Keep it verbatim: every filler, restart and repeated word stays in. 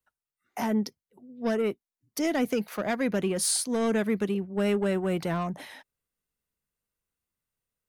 And what it did, I think, for everybody is slowed everybody way, way, way down.